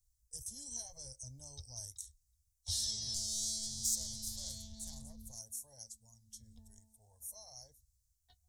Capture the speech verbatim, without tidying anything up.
if you have a, a note like here in the seventh fret, you count up five frets, one, two, three, four, five,